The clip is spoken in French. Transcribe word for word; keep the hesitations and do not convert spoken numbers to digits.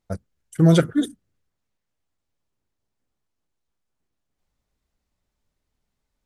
Ah, tu peux m'en dire plus?